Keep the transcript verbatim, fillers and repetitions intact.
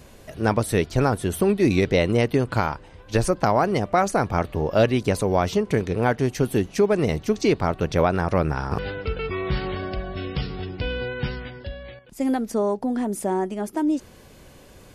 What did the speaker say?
Nambasu Kinansu Songdu Yube Nedunka, Rasa Tawane Barsan Partu, Eri Gas Washington Ngatu Chuzu Chubane Jukji Partu Jawana Rona. Singnam Cho Kung Hamsa, Dingastamni.